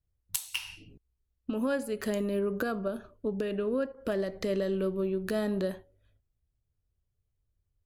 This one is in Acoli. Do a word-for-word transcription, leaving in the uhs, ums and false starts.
Muhoozi Kainerugaba obedo Wot pa latelo lobo Uganda